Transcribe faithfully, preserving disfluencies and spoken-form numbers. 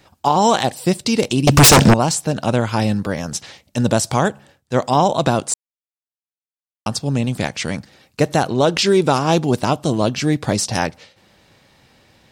All at fifty to eighty percent less than other high-end brands. And the best part? They're all about responsible manufacturing. Get that luxury vibe without the luxury price tag.